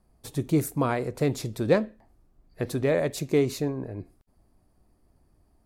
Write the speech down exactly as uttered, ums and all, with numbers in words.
to give my attention to them and to their education. And